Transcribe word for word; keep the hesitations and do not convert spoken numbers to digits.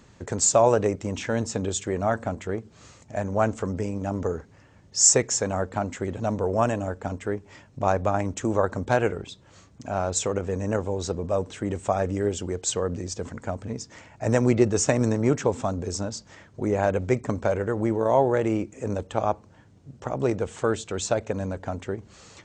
consolidate the insurance industry in our country, and went from being number six in our country to number one in our country by buying two of our competitors. Uh, sort of in intervals of about three to five years, we absorbed these different companies. And then we did the same in the mutual fund business. We had a big competitor. We were already in the top, probably the first or second in the country.